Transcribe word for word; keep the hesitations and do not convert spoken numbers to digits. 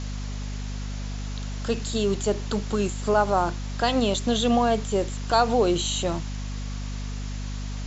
какие у тебя тупые слова конечно же мой отец кого еще